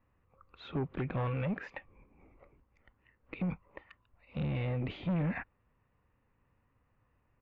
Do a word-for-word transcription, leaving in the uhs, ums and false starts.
So click on next. Okay, and here